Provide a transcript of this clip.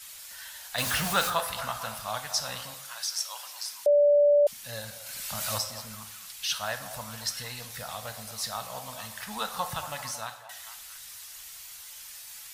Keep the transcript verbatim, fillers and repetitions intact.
Ein kluger Kopf, ich mache dann Fragezeichen, heißt es auch in diesem, äh, aus diesem Schreiben vom Ministerium für Arbeit und Sozialordnung. Ein kluger Kopf hat mal gesagt,